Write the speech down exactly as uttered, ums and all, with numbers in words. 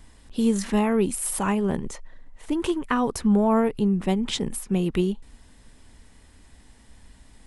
He is very silent, thinking out more inventions maybe.